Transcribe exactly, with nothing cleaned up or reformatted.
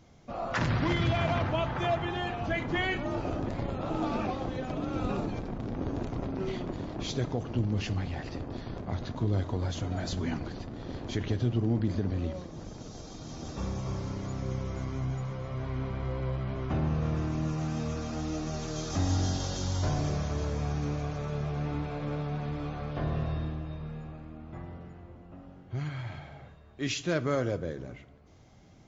Kuyulara patlayabilir. Çekin. İşte korktuğum başıma geldi. Artık kolay kolay sönmez bu yangın. Şirkete durumu bildirmeliyim. İşte böyle beyler.